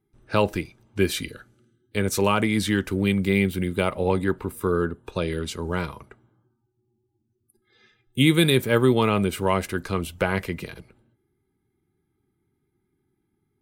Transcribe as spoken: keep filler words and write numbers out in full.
healthy this year. And it's a lot easier to win games when you've got all your preferred players around. Even if everyone on this roster comes back again,